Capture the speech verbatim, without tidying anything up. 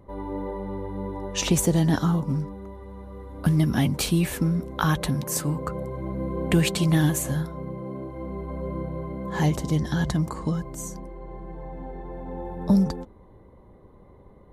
Schließe deine Augen und nimm einen tiefen Atemzug durch die Nase. Halte den Atem kurz und